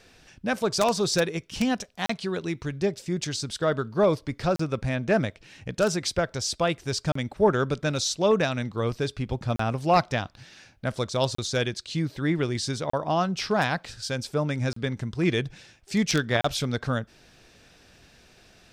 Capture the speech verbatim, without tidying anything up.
Netflix also said it can't accurately predict future subscriber growth because of the pandemic. It does expect a spike this coming quarter, but then a slowdown in growth as people come out of lockdown. Netflix also said its Q three releases are on track since filming has been completed. Future gaps from the current